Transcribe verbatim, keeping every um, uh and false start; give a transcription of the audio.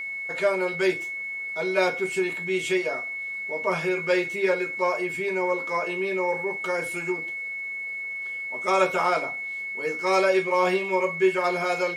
كان البيت ألا تشرك بي شيئا وطهر بيتي للطائفين والقائمين والركع السجود. وقال تعالى: وإذ قال إبراهيم رب اجعل هذا